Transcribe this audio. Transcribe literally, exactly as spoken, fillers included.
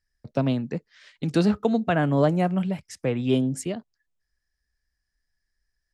Exactamente. Entonces, como para no dañarnos la experiencia,